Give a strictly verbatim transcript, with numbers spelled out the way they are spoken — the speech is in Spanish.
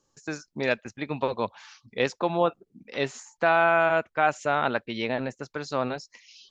Esto es, mira, te explico un poco. Es como esta casa a la que llegan estas personas